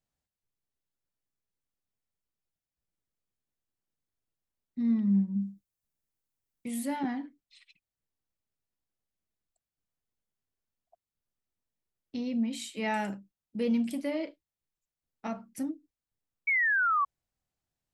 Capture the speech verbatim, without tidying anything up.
Hmm, güzel. İyiymiş. Ya benimki de attım.